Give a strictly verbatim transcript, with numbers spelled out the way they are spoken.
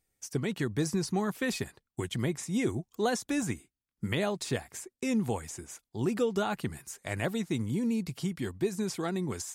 to make your business more efficient, which makes you less busy. Mail checks, invoices, legal documents, and everything you need to keep your business running with